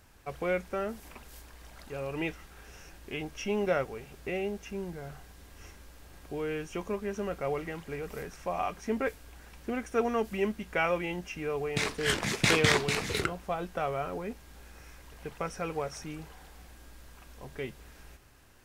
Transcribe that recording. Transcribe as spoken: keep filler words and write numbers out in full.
la puerta y a dormir. En chinga, güey. En chinga. Pues yo creo que ya se me acabó el gameplay otra vez. Fuck. Siempre, siempre que está uno bien picado, bien chido, güey. En este pedo, güey. No falta, ¿va, güey? Que te pase algo así. Ok.